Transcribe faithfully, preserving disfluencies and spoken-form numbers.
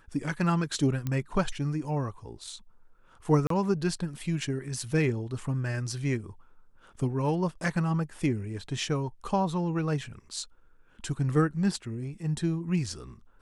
the economic student may question the oracles. For though the distant future is veiled from man's view, the role of economic theory is to show causal relations, to convert mystery into reason,